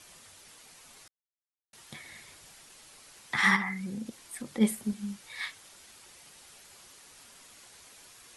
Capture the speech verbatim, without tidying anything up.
はい、そうですね。